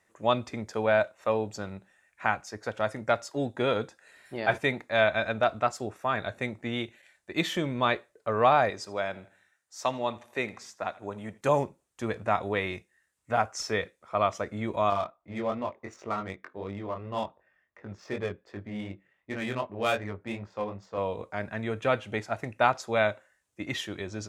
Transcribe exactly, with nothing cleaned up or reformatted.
wanting to wear thobes and hats, et cetera. I think that's all good. Yeah. I think, uh, and that that's all fine. I think the the issue might arise when someone thinks that when you don't do it that way, that's it. Khalas, like you are you are not Islamic, or you are not considered to be, you know, you're not worthy of being so and so, and and you're judged based. I think that's where the issue is, isn't